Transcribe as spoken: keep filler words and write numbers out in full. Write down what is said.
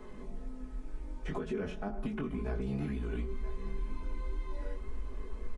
cinque C las aptitudinari individui.